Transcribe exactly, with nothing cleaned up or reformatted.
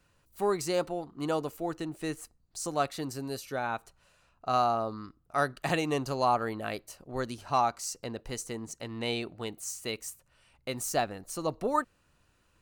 For example, you know, the fourth and fifth selections in this draft um, are heading into lottery night, were the Hawks and the Pistons, and they went sixth and seventh. So the board